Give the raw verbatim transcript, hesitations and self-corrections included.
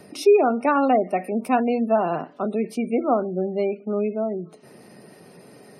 Trio'n galed ac yn canu'n dda, ond wyt ti ddim ond yn ddeg mlwydd oed.